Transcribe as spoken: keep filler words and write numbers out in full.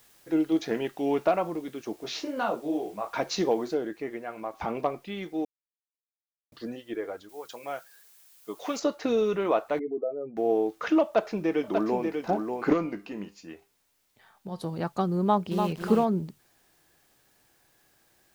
들도 재밌고 따라 부르기도 좋고 신나고 막 같이 거기서 이렇게 그냥 막 방방 뛰고 분위기래 가지고 정말 그 콘서트를 왔다기보다는 뭐 클럽 같은 데를 놀러 온 듯한 그런 느낌이지. 맞아. 약간 음악이 음악이 그런